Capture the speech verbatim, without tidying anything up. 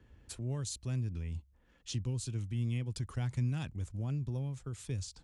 Swore splendidly. She boasted of being able to crack a nut with one blow of her fist.